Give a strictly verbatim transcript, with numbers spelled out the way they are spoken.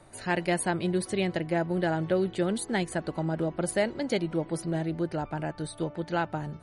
Harga saham industri yang tergabung dalam Dow Jones naik satu koma dua persen menjadi dua puluh sembilan ribu delapan ratus dua puluh delapan.